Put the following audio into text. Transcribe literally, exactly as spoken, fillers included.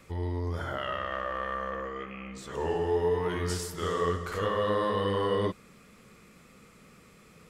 All hands hoist the cup.